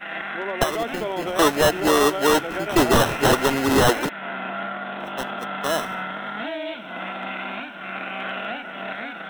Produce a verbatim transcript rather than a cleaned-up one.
forget your words when we are